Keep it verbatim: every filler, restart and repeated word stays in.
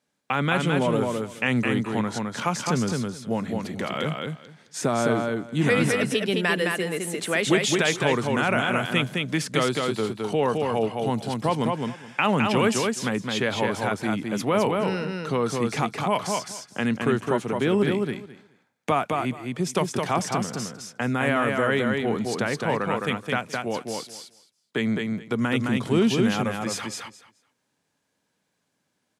I imagine, I imagine a lot, a lot of, of angry, angry Qantas, Qantas customers, customers want him to go. To go. So, so, you know, whose opinion matters, matters in this situation? Which, Which stakeholders, stakeholders matter? matter? And I think, I think this goes, goes to the, to the core of the whole Qantas, Qantas problem. problem. Alan, Alan Joyce, Joyce made, made shareholders, shareholders happy, happy as well because mm. he cut costs, costs and improved, and improved profitability. profitability. But, but he, he pissed, pissed off the customers, customers and they and are a very, very important, important stakeholder. And I think, and I think that's, that's what's been, been the main, the main conclusion, conclusion out of this